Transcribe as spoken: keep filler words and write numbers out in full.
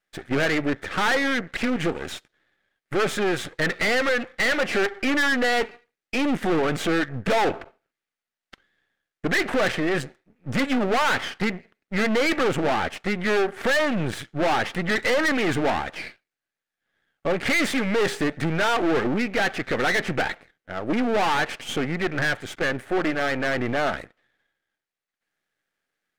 So if you had a retired pugilist versus an am- amateur internet influencer dope, the big question is, did you watch? Did your neighbors watch? Did your friends watch? Did your enemies watch? Well, in case you missed it, do not worry. We got you covered. I got you back. Uh, we watched, so you didn't have to spend forty-nine ninety-nine.